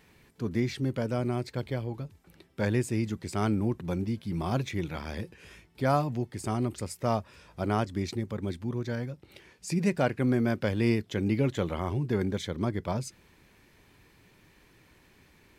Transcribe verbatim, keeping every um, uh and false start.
तो देश में पैदा अनाज का क्या होगा? पहले से ही जो किसान नोटबंदी की मार झेल रहा है, क्या वो किसान अब सस्ता अनाज बेचने पर मजबूर हो जाएगा? सीधे कार्यक्रम में मैं पहले चंडीगढ़ चल रहा हूं, देवेंद्र शर्मा के पास।